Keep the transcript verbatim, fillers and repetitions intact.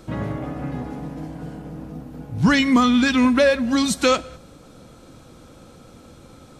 Bring my little red rooster